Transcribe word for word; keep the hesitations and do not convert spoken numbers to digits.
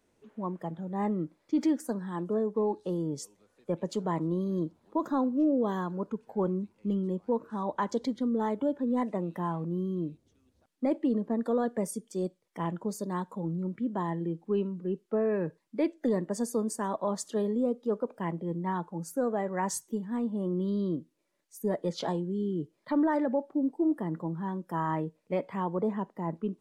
ร่วมกันเท่านั้นที่ถูกสังหารด้วยโรคเอสแต่ปัจจุบันนี้พวกเขารู้ว่าหมดทุกคนหนึ่งในพวกเขาอาจจะถูกทำลายด้วยพยาธิดังกล่าวนี้ในปีหนึ่งพันเก้าร้อยแปดสิบเจ็ดการโฆษณาของยุงพิบาลหรือ Grim Reaper ได้เตือนประชาชนชาวออสเตรเลียเกี่ยวกับการเดินหน้าของเชื้อไวรัสที่ร้ายแรงนี้เชื้อ เอช ไอ วี ทำลายระบบภูมิคุ้มกันของร่างกายและถ้าบ่ได้รับการ